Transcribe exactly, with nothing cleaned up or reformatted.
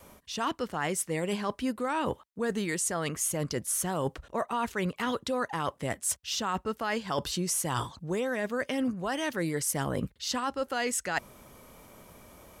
Shopify's there to help you grow. Whether you're selling scented soap or offering outdoor outfits, Shopify helps you sell. Wherever and whatever you're selling, Shopify's got...